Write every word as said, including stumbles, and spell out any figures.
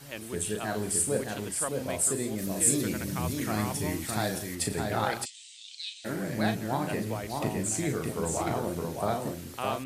and which, uh, Natalie slipped, which Natalie of the troublemaker sitting in the seat are going to cause me problems. Trying to, to the guy. And walking, walking and see her for a while, for a while. And, um,